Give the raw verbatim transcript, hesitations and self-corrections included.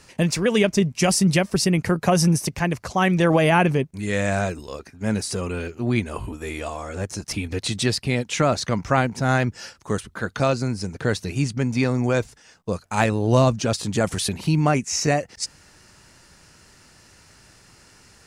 And it's really up to Justin Jefferson and Kirk Cousins to kind of climb their way out of it. Yeah, look, Minnesota, we know who they are. That's a team that you just can't trust come prime time. Of course, with Kirk Cousins and the curse that he's been dealing with. Look, I love Justin Jefferson. He might set